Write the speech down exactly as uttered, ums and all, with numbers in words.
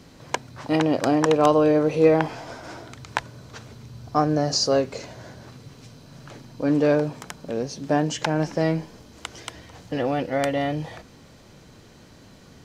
and it landed all the way over here on this like window or this bench kind of thing, and it went right in.